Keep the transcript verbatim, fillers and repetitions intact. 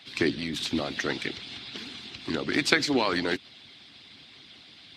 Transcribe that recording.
get used to not drinking. You know, but it takes a while, you know.